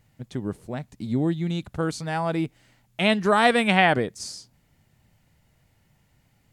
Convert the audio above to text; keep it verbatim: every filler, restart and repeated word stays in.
to reflect your unique personality and driving habits.